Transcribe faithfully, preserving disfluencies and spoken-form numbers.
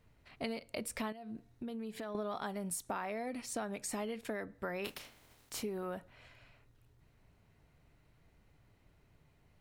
And it, it's kind of made me feel a little uninspired. So I'm excited for a break to